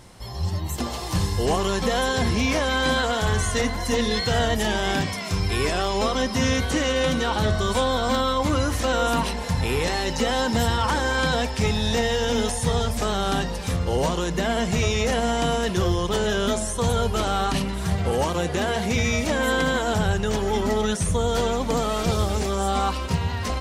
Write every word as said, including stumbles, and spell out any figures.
وردة يا ست البنات يا وردة عطرة وفاح يا جماعة كل الصفات وردة يا نور الصباح وردة يا نور الصباح